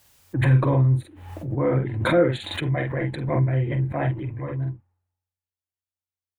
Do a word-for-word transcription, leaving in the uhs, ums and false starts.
the Gonds were encouraged to migrate to Bombay and find employment.